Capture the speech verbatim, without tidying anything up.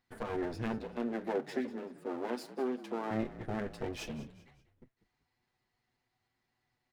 firefighters had to undergo treatment for respiratory irritation.